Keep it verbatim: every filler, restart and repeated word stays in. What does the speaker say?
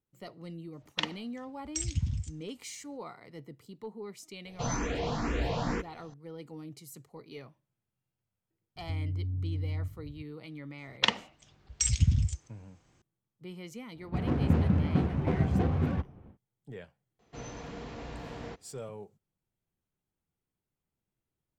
that when you are planning your wedding, make sure that the people who are standing around you are people that are really going to support you and be there for you and your marriage. Mm-hmm. Because, yeah, your wedding day is one day, your marriage is another. Yeah. So,